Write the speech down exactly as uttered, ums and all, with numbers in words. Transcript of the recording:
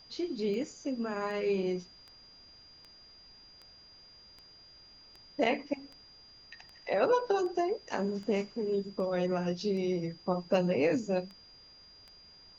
Te disse, mas é que eu não tô tentando. Tem aquele boy lá de Fortaleza.